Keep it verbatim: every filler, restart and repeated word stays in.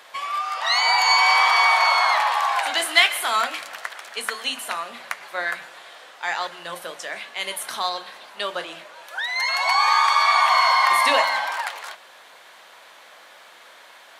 So this next song is the lead song for our album No Filter, and it's called Nobody. Let's do it.